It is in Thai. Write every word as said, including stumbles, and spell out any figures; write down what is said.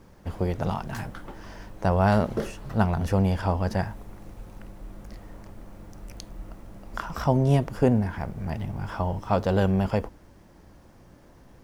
คุยตลอดนะครับแต่ว่าหลังๆช่วงนี้เขาก็จะเขาเงียบขึ้นนะครับหมายถึงว่าเขาเขาจะเริ่มไม่ค่อย